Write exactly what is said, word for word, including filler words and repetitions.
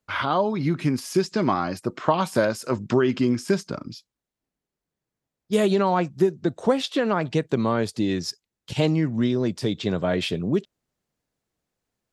how you can systemize the process of breaking systems. Yeah, you know, I the, the question I get the most is, can you really teach innovation? Which